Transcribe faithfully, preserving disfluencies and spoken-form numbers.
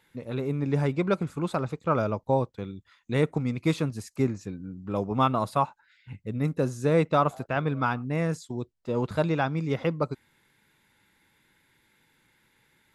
لان اللي هيجيب لك الفلوس على فكره العلاقات ال- اللي هي كوميونيكيشنز سكيلز، لو بمعنى اصح، ان انت ازاي تعرف تتعامل مع الناس وت... وتخلي العميل يحبك.